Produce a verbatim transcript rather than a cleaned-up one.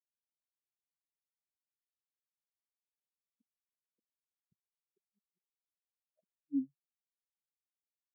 М.